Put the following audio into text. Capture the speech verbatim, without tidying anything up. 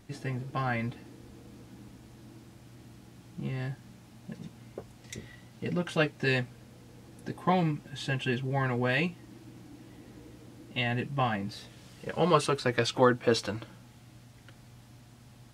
these things bind. Yeah, it looks like the the chrome essentially is worn away, and it binds. It almost looks like a scored piston.